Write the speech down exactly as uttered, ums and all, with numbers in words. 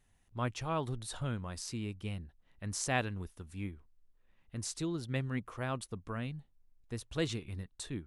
My childhood's home I see again, and sadden with the view. And still as memory crowds the brain, there's pleasure in it too.